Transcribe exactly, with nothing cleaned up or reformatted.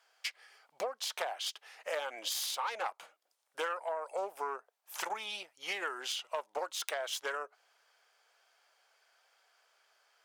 Sportscast and sign up. There are over three years of Sportscast there.